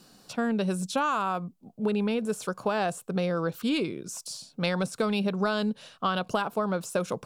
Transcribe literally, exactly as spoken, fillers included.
return to his job, when he made this request, the mayor refused. Mayor Moscone had run on a platform of social